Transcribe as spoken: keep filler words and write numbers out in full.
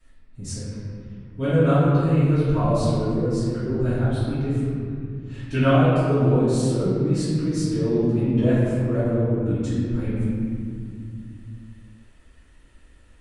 He said, "When another day has passed over us, it will perhaps be different. To-night the voice, so recently stilled, in death forever would be too painful."